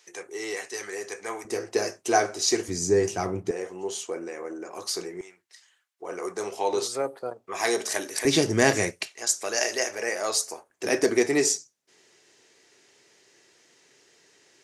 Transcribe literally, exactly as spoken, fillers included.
طب ايه هتعمل ايه؟ طب ناوي تعمل تع- تلعب التشيرف ازاي؟ تلعبه انت ايه في النص ولا ولا اقصى اليمين ولا قدامه خالص؟ بالظبط أيوة. ما حاجه بتخلي تخليك تشغل دماغك يا اسطى. لا لعبه رايقه يا اسطى. انت لعبت قبل كده تنس؟